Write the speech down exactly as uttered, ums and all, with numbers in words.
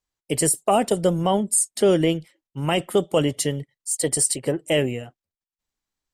It is part of the Mount Sterling Micropolitan Statistical Area.